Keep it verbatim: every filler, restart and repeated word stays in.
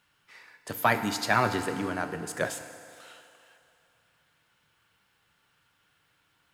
to fight these challenges that you and I have been discussing.